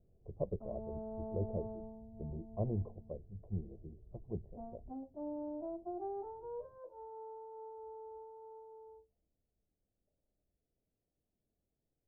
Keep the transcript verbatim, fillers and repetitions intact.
The public library is located in the unincorporated community of Winchester.